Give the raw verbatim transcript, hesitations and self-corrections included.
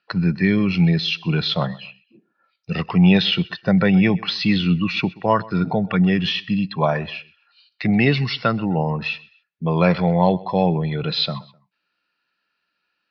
que de Deus nesses corações. Reconheço que também eu preciso do suporte de companheiros espirituais que, mesmo estando longe, me levam ao colo em oração.